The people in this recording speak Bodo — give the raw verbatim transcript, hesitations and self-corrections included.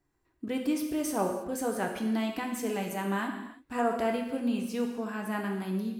ब्रिटिश प्रेसआव फोसावजाफिननाय गांसे लाइजामा भारतारिफोरनि जिउ खहा जानांनायनि